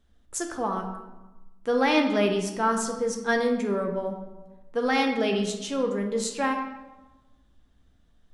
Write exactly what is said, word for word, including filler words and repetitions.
Six o'clock. The landlady's gossip is unendurable. The landlady's children distract